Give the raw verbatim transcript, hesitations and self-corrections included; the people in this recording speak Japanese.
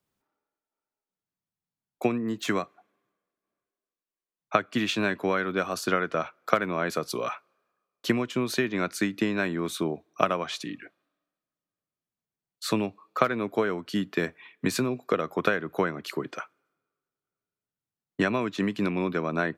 こんにちは。はっきりしない声色で発せられた彼の挨拶は、気持ちの整理がついていない様子を表している。その彼の声を聞いて、店の奥から答える声が聞こえた。山内美紀のものではない